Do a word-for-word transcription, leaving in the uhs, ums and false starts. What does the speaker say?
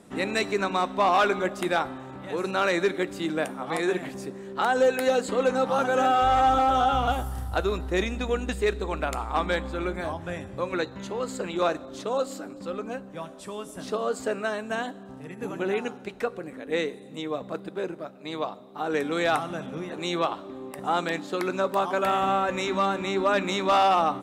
என்னைக்கு நம்ம அப்பா ஆளுங்கட்சி தான், ஒரு நாள் எதிர்கட்சி இல்ல, அவன் எதிர்கட்சி. ஹல்லேலூயா சொல்லுங்க பார்க்கலாம். அதுவும் தெரிந்து கொண்டு சேர்த்து கொண்டாரா. ஆமென் சொல்லுங்க. உங்களை chosen, you are chosen சொல்லுங்க. you are chosen. chosen என்ன? உங்களை பிக்கப் பண்ணிக்காரு. நீ வா, பத்து பேர் இருப்பாங்க, நீ வா. ஹல்லேலூயா நீ வா. ஆமென் சொல்லுங்க பார்க்கலாம். நீ வா நீ வா நீ வா.